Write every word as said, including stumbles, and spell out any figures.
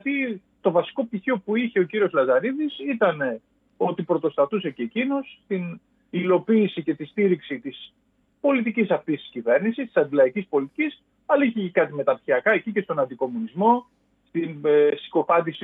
το βασικό πτυχίο που είχε ο κύριος Λαζαρίδης ήταν ότι πρωτοστατούσε και εκείνος στην υλοποίηση και τη στήριξη της πολιτικής αυτής της κυβέρνησης, της αντιλαϊκής πολιτικής, αλλά είχε και κάτι μεταπτυχιακά εκεί και στον αντικομμουνισμό, στην ε, συκοφάντηση